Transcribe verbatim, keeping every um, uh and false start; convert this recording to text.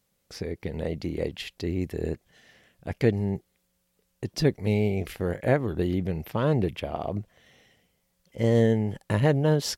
sick and A D H D that I couldn't, it took me forever to even find a job. And I had no